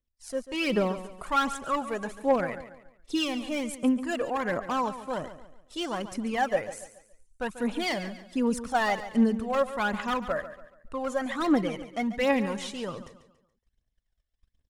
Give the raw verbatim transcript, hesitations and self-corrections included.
So Theodulf crossed over the ford, he and his in good order all afoot, he like to the others. But for him he was clad in the dwarf-rod hauberk, but was unhelmeted and bare no shield.